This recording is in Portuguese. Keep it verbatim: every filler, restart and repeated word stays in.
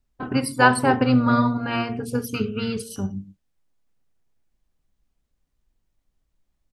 precisasse abrir mão, né, do seu serviço.